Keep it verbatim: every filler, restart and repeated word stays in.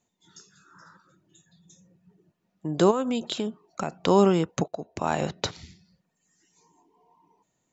домики которые покупают